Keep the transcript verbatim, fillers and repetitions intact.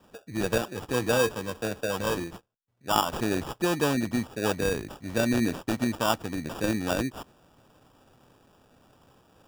you're still going, like I said four days. Yeah, so you're still going to do four days. Does that mean the speaking clock will be the same length?